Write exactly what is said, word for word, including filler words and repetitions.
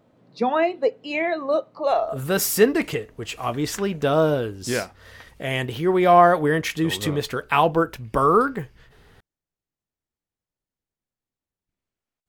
Join the Ear Look Club. The Syndicate, which obviously does. Yeah. And here we are. We're introduced oh, to Mister Albert Berg.